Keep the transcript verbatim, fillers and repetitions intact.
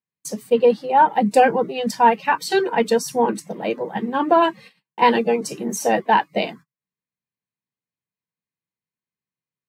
a figure here. I don't want the entire caption. I just want the label and number, and I'm going to insert that there.